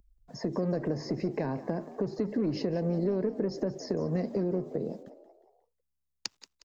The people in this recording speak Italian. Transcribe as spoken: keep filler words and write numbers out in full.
seconda classificata, costituisce la migliore prestazione europea.